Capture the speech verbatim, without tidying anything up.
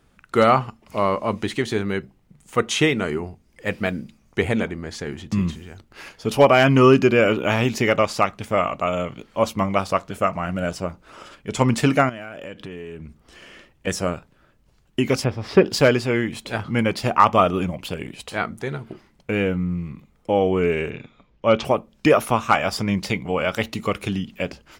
gør og, og beskæftiger sig med, fortjener jo, at man behandler det med seriøsitet, mm. synes jeg. Så jeg tror, der er noget i det der, jeg har helt sikkert også sagt det før, og der er også mange, der har sagt det før mig, men altså, jeg tror, min tilgang er, at øh, altså, ikke at tage sig selv særlig seriøst, ja. men at tage arbejdet enormt seriøst. Ja, den er god. Øhm, og, øh, og jeg tror, derfor har jeg sådan en ting, hvor jeg rigtig godt kan lide, at